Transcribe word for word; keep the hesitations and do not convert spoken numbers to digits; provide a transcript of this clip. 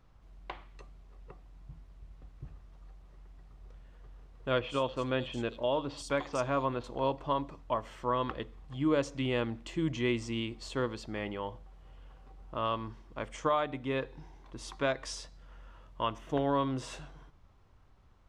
Now I should also mention that all the specs I have on this oil pump are from a U S D M two J Z service manual. Um, I've tried to get the specs on forums